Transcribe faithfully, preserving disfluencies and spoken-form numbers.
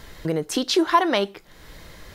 I'm going to teach you how to make